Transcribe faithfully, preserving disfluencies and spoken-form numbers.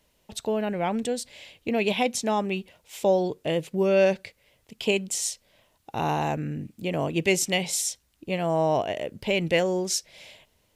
what's going on around us. You know, your head's normally full of work, the kids, um, you know, your business, you know, paying bills.